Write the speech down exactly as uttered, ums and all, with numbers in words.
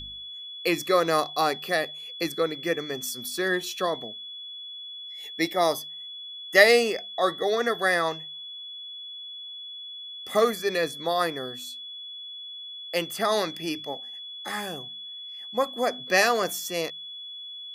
is gonna uh is gonna get them in some serious trouble, because they are going around posing as minors and telling people, "Oh, look what Bella sent